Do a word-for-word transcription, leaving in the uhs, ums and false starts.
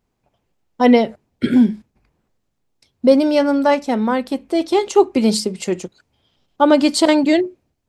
Hani benim yanımdayken, marketteyken çok bilinçli bir çocuk. Ama geçen gün